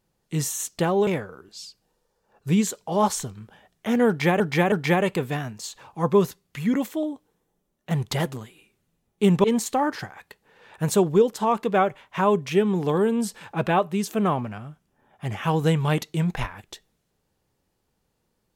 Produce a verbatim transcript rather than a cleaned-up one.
is stellar affairs. These awesome, energetic, energetic events are both beautiful and deadly in, in Star Trek. And so we'll talk about how Jim learns about these phenomena and how they might impact